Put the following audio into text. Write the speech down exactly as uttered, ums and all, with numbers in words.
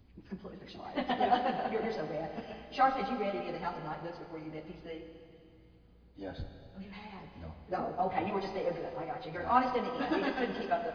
completely fictionalized. you're, you're so bad. Sharf, had you read any of the House of Night books before you met P C? Yes. Oh, you had? No. No. Okay, you were just there. Good. I got you. You're honest in the end. You just couldn't keep up the